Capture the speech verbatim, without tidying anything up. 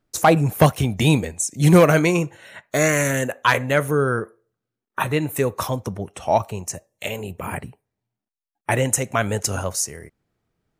fighting fucking demons. You know what I mean? And I never, I didn't feel comfortable talking to anybody. I didn't take my mental health serious.